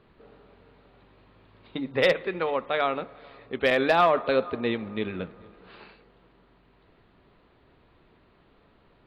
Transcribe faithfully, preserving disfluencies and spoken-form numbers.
ഇദ്ദേഹത്തിന്റെ ഒട്ടകമാണ് ഇപ്പൊ എല്ലാ ഒട്ടകത്തിന്റെയും മുന്നിലുള്ളത്.